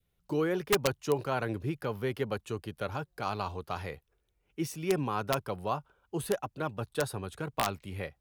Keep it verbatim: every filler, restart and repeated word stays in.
کوئل کے بچوں کا رنگ بھی کوے کے بچوں کی طرح کالا ہوتا ہے، اس لیے مادہ کوّا اسے اپنا بچہ سمجھ کر پالتی ہے۔